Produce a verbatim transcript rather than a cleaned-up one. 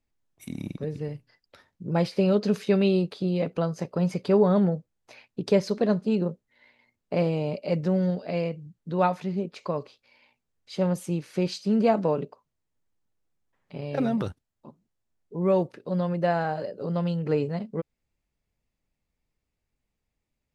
E Pois é. Mas tem outro filme que é plano sequência que eu amo e que é super antigo. É, é, de um, é do Alfred Hitchcock. Chama-se Festim Diabólico. É, caramba, Rope, o nome da, o nome em inglês, né?